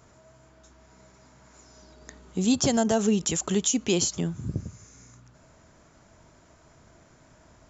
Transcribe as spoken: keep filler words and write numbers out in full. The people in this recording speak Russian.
вите надо выйти включи песню